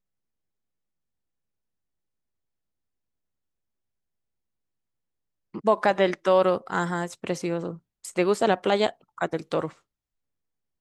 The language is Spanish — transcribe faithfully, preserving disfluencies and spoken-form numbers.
Bocas del Toro, ajá, es precioso. Si te gusta la playa, Bocas del Toro.